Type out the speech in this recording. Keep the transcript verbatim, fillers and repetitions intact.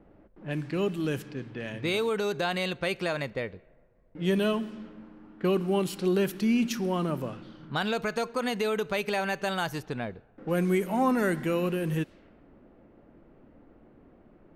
And God lifted Daniel. దేవుడు దానియేలును పైకి లేవనెత్తాడు. You know, God wants to lift each one of us. మనలో ప్రతి ఒక్కరిని దేవుడు పైకి లేవనెత్తాలని ఆశిస్తున్నాడు. When we honor God and his